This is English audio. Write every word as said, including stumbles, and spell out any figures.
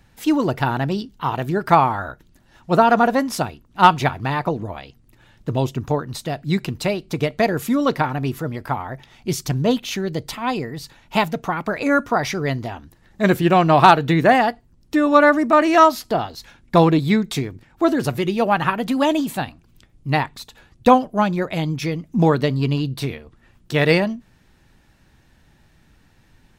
fuel economy out of your car. With Automotive Insight, I'm John McElroy. The most important step you can take to get better fuel economy from your car is to make sure the tires have the proper air pressure in them. And if you don't know how to do that, do what everybody else does. Go to YouTube, where there's a video on how to do anything. Next, don't run your engine more than you need to. Get in,